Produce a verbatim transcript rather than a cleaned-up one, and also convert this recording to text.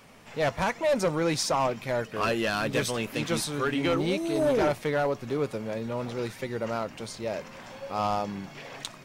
Yeah, Pac-Man's a really solid character. Uh, yeah, I he definitely just, think he he's just pretty good. Unique, and you gotta figure out what to do with him. No one's really figured him out just yet. Um,